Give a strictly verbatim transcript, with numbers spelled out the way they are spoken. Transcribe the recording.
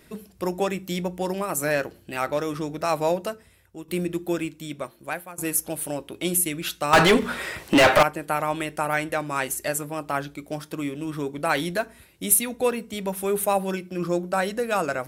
pro Coritiba por um a zero, né? Agora é o jogo da volta. O time do Coritiba vai fazer esse confronto em seu estádio, né, para tentar aumentar ainda mais essa vantagem que construiu no jogo da ida. E se o Coritiba foi o favorito no jogo da ida, galera,